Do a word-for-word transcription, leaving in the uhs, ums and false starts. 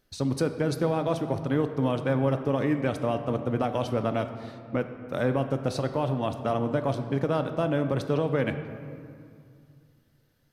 Se, mutta se tietysti on vähän kasvikohtainen juttu, että ei voida tuoda Intiasta välttämättä mitään kasvia tänne. Me ei välttämättä saada kasvamaan sitä täällä, mutta ne kasvit, mitkä tänne ympäristöön sopii, niin